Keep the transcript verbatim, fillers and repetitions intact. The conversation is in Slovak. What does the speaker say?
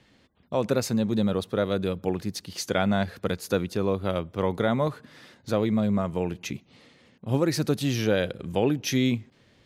Ale teraz sa nebudeme rozprávať o politických stranách, predstaviteľoch a programoch. Zaujímajú ma voliči. Hovorí sa totiž, že voliči